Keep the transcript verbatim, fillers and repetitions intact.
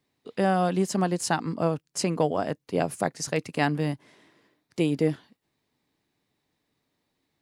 og lige tage mig lidt sammen og tænke over, at jeg faktisk rigtig gerne vil date